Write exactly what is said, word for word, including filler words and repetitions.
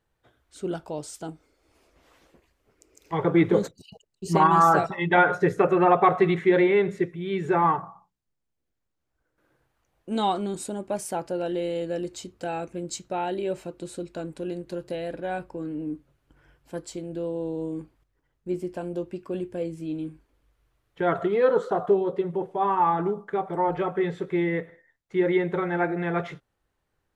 sulla costa. Ho capito. Non so se ci sei mai Ma stato. sei, da- sei stata dalla parte di Firenze, Pisa? No, non sono passata dalle, dalle città principali, ho fatto soltanto l'entroterra con, facendo, visitando piccoli paesini. Certo, io ero stato tempo fa a Lucca, però già penso che ti rientra nella, nella città